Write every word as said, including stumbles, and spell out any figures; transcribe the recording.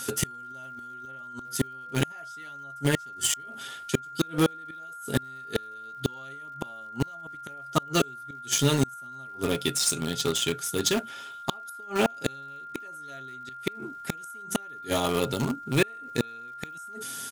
teoriler, meoriler anlatıyor. Böyle her şeyi anlatmaya çalışıyor. Çocukları böyle biraz hani e, doğaya bağımlı ama bir taraftan da özgür düşünen insanlar olarak yetiştirmeye çalışıyor kısaca. Abi sonra e, biraz ilerleyince film karısı intihar ediyor abi adamın ve e, karısını